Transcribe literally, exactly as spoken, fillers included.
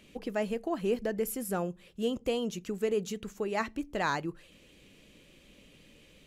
o que vai recorrer da decisão e entende que o veredito foi arbitrário.